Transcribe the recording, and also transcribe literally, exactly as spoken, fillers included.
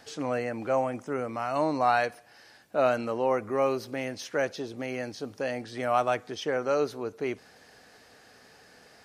Personally, I'm going through in my own life, uh, and the Lord grows me and stretches me in some things. You know, I like to share those with people.